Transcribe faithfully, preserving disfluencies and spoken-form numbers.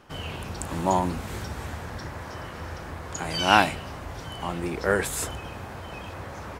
among I and I on the earth.